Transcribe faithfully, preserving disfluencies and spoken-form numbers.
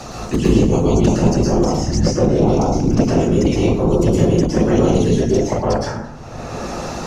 Quindi poi stati stati stati